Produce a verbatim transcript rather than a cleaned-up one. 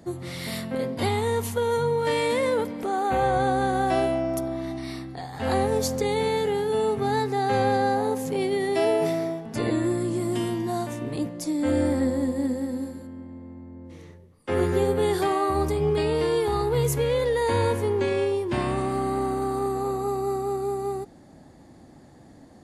whenever we're apart. I still do, I love you. Do you love me too? Will you be holding me, always be loving me more?